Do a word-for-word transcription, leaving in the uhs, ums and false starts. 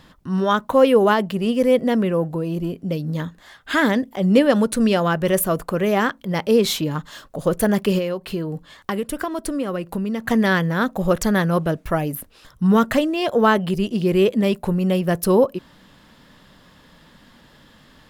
mwaka ũyũ wa ngiri igĩrĩ na mĩrongo ĩrĩ na inya. Han niwe mũtumia wa mbere South Korea na Asia kũhotana kĩheo kĩu, agĩtuĩka mũtumia wa ikũmi na kanana kũhotana Nobel Prize. Mwaka-inĩ wa ngiri igĩrĩ na ikũmi na ithatũ,